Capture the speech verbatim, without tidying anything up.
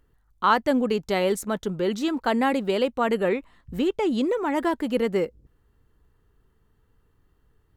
Athangudi tiles மற்றும் Belgium கண்ணாடி வேலைப்பாடுகள் வீட்டை இன்னும் அழகாக்குகிறது.